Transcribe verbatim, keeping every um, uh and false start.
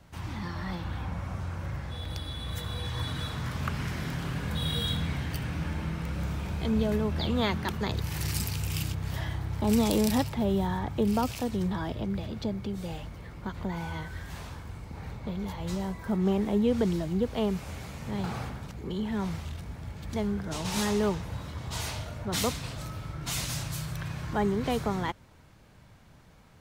Em giao lưu cả nhà cặp này. Cả nhà yêu thích thì uh, inbox số điện thoại em để trên tiêu đề, hoặc là để lại uh, comment ở dưới bình luận giúp em. Đây, Mỹ Hồng đang rộ hoa luôn, và búp, và những cây còn lại